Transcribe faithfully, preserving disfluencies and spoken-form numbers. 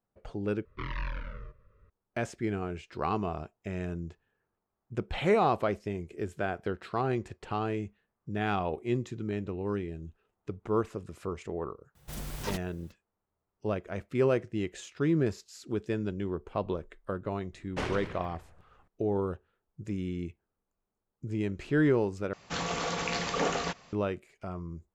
political espionage drama. And the payoff, I think, is that they're trying to tie now into The Mandalorian the birth of the First Order. And like, I feel like the extremists within the New Republic are going to break off, or the the Imperials that are like um